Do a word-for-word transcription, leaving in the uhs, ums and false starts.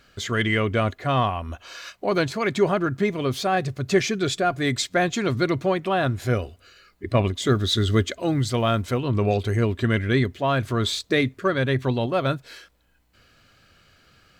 radio dot com. More than twenty-two hundred people have signed a petition to stop the expansion of Middle Point Landfill. Republic Services, which owns the landfill in the Walter Hill community, applied for a state permit April eleventh.